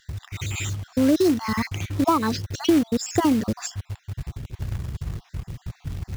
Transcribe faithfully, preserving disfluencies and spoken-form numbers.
Lena loves tennis sandals.